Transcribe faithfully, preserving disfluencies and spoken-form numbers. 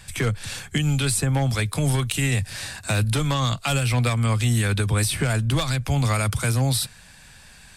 que une de ses membres est convoquée demain à la gendarmerie de Bressuire. Elle doit répondre à la présence